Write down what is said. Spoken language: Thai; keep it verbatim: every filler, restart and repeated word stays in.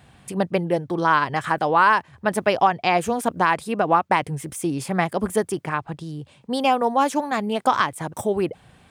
จริงมันเป็นเดือนตุลานะคะแต่ว่ามันจะไปออนแอร์ช่วงสัปดาห์ที่แบบว่าแปดถึงสิบสี่ใช่ไหมก็พฤศจิกาพอดีมีแนวโน้มว่าช่วงนั้นเนี่ยก็อาจจะโควิด